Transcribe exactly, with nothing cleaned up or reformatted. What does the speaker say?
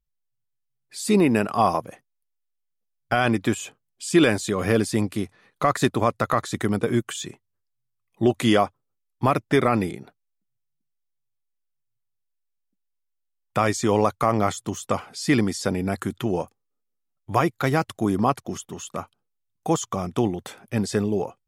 Sininen aave. Äänitys Silensio Helsinki kaksituhattakaksikymmentäyksi. Lukija Martti Raniin. Taisi olla kangastusta, silmissäni näky tuo. Vaikka jatkui matkustusta, koskaan tullut en sen luo.